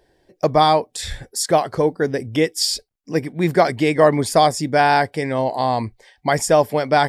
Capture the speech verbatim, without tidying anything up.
about Scott Coker that gets, like, we've got Gegard Mousasi back, you know, um, myself went back